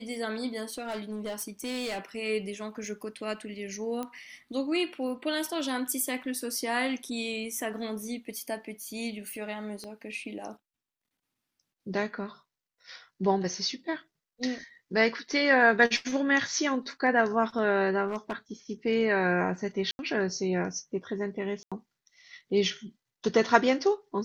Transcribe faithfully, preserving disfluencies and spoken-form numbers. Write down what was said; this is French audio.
des amis bien sûr à l'université et après des gens que je côtoie tous les jours. Donc oui, pour, pour l'instant j'ai un petit cercle social qui s'agrandit petit à petit du fur et à mesure que je suis là. D'accord. Bon, bah c'est super. Mm. Bah écoutez, euh, bah, je vous remercie en tout cas d'avoir euh, d'avoir participé euh, à cet échange. C'est, euh, c'était très intéressant. Et je, peut-être à bientôt. On